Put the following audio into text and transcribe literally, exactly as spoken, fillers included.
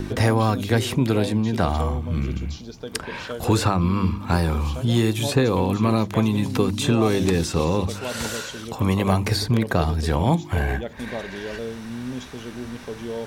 대화하기가 힘들어집니다. 음. 고삼, 아유, 이해해 주세요. 얼마나 본인이 또 진로에 대해서 고민이 많겠습니까, 그죠? 네.